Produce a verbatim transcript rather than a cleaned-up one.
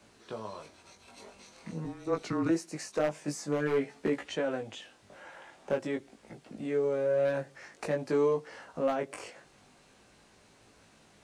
die. Naturalistic stuff is very big challenge that you you uh, can do, like